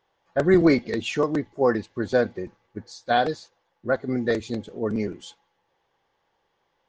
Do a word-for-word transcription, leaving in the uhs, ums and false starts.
Every week, a short report is presented with status, recommendations, or news.